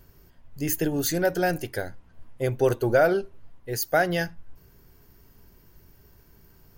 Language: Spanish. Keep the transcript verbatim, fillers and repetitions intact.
Distribución atlántica, en Portugal, España.